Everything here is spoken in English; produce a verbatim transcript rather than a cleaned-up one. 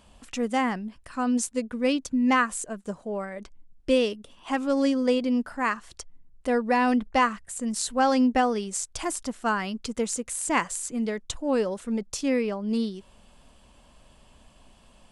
After them comes the great mass of the horde, big, heavily laden craft, their round backs and swelling bellies testifying to their success in their toil for material needs.